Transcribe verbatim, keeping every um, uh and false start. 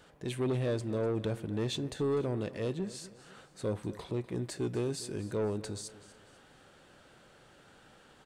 This really has no definition to it on the edges. So if we click into this and go into